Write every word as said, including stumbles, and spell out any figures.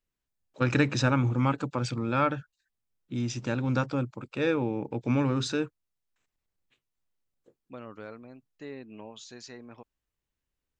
¿Cuál cree que sea la mejor marca para celular? Y si tiene algún dato del por qué o, o cómo lo ve usted. Bueno, realmente no sé si hay mejor.